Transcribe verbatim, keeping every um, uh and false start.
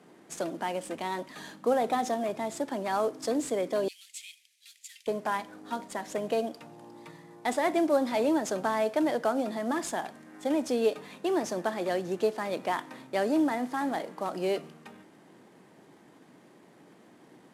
崇拜嘅時間，鼓勵家長嚟帶小朋友準時嚟到熒幕前敬拜、學習聖經。誒，十一點半係英文崇拜，今日嘅講員係 Master。請你注意，英文崇拜係有耳機翻譯㗎，由英文翻為國語。